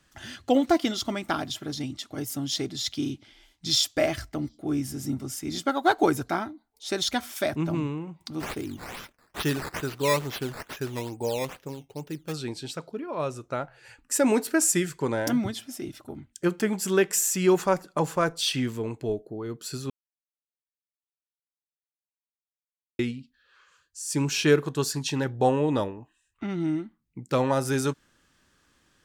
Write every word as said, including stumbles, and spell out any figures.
Conta aqui nos comentários pra gente quais são os cheiros que despertam coisas em vocês. Desperta qualquer coisa, tá? Cheiros que afetam Uhum. vocês. Cheiros que vocês gostam, cheiros que vocês não gostam. Conta aí pra gente. A gente tá curiosa, tá? Porque isso é muito específico, né? É muito específico. Eu tenho dislexia olfa- olfativa um pouco. Eu preciso ver se um cheiro que eu tô sentindo é bom ou não. Uhum. Então, às vezes, eu